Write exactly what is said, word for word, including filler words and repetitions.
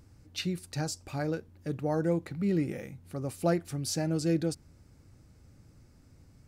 Chief Test Pilot Eduardo Camillier for the flight from San Jose dos